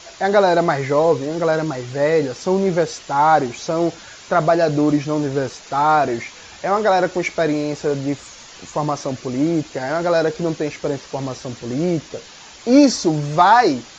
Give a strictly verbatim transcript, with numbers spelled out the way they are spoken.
É a galera mais jovem, é a galera mais velha, são universitários, são trabalhadores não universitários, é uma galera com experiência de formação política, é uma galera que não tem experiência de formação política. Isso vai